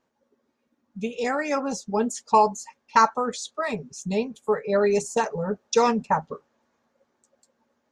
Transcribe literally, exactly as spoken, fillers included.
The area was once called Capper Springs, named for area settler John Capper.